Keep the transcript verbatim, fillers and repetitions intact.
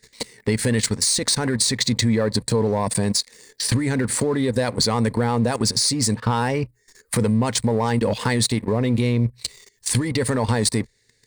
They finished with six hundred sixty-two yards of total offense. three hundred forty of that was on the ground. That was a season high for the much maligned Ohio State running game. Three different Ohio State